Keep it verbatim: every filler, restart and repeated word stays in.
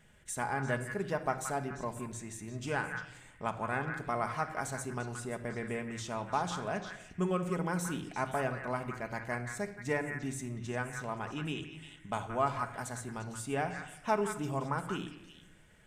Paksaan dan kerja paksa di Provinsi Xinjiang. Laporan Kepala Hak Asasi Manusia P B B Michelle Bachelet mengonfirmasi apa yang telah dikatakan Sekjen di Xinjiang selama ini, bahwa hak asasi manusia harus dihormati.